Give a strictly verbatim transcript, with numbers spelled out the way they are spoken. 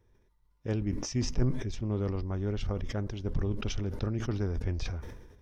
Elbit Systems es uno de los mayores fabricantes de productos electrónicos de defensa.